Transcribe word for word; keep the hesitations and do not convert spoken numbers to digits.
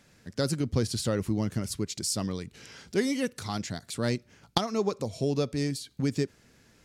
Like that's a good place to start if we want to kind of switch to Summer League. They're going to get contracts, right? I don't know what the holdup is with it.